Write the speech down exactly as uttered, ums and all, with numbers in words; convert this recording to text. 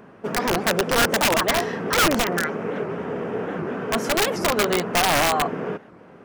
話ができますとかねあるじゃない。そのエピソードで言ったら